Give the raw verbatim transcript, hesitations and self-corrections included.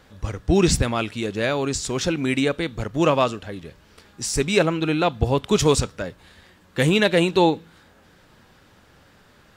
भरपूर इस्तेमाल किया जाए और इस सोशल मीडिया पे भरपूर आवाज़ उठाई जाए। इससे भी अल्हम्दुलिल्लाह बहुत कुछ हो सकता है। कहीं ना कहीं तो